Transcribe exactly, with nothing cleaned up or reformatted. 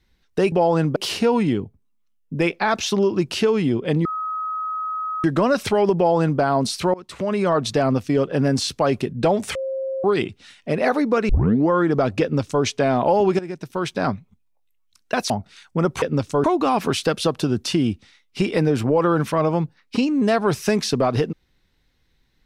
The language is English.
They ball in, kill you. They absolutely kill you. And you, you're going to throw the ball in bounds, throw it twenty yards down the field, and then spike it. Don't throw three. And everybody worried about getting the first down. Oh, we got to get the first down. That's wrong. When a in the first pro golfer steps up to the tee, he and there's water in front of him, he never thinks about hitting